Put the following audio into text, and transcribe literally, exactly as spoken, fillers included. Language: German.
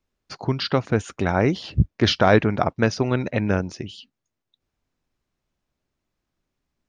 Das Kunststoff ist gleich, Gestalt und Abmessungen ändern sich.